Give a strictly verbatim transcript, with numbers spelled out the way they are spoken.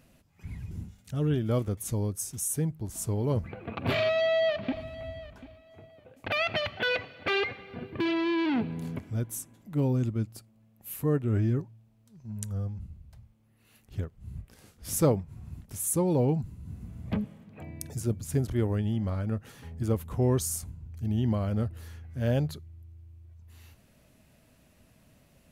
I really love that solo. It's a simple solo. Let's go a little bit further here. Um, here. So, the solo, is a, since we are in E minor, is of course in E minor, and